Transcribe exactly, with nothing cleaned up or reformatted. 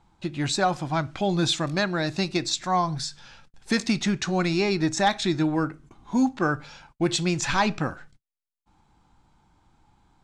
it yourself. If I'm pulling this from memory, I think it's Strong's fifty-two twenty-eight. It's actually the word hooper, which means hyper.